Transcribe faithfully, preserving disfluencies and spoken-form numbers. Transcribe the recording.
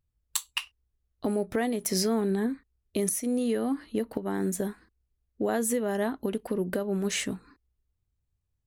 Omu puraneti zoona ensi niyo y'okubanza wazibara orikuruga bumosho.